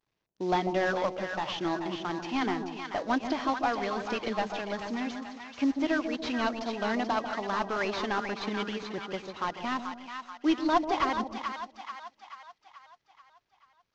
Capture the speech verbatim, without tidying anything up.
lender, or professional in Fontana that wants to help our real estate investor listeners, consider reaching out to learn about collaboration opportunities with this podcast. We'd love to add